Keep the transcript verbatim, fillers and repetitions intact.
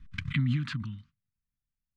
immutable.